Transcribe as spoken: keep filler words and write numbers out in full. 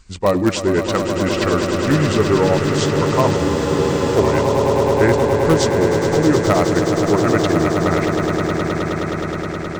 by which they attempt to discharge the duties of their office are common, based on the principle of homeopathic or imitative magic.